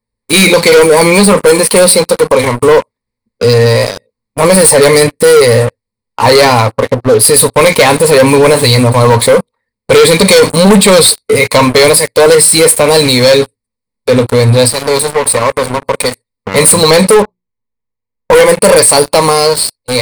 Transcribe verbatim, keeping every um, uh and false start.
Y lo que a mí me sorprende es que yo siento que, por ejemplo, eh, no necesariamente haya, por ejemplo, se supone que antes había muy buenas leyendas con el boxeo, pero yo siento que muchos eh, campeones actuales sí están al nivel de lo que vendría siendo esos boxeadores, ¿no? Porque en su momento, obviamente resalta más eh,